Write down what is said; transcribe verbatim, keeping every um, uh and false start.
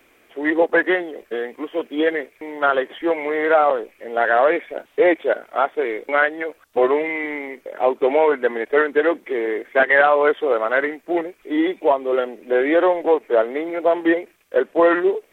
su hijo pequeño, que incluso tiene una lesión muy grave en la cabeza, hecha hace un año por un automóvil del Ministerio del Interior, que se ha quedado eso de manera impune, y cuando le, le dieron golpe al niño también, el pueblo